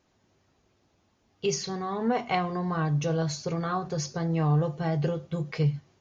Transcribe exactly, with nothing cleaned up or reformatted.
Il suo nome è un omaggio all'astronauta spagnolo Pedro Duque.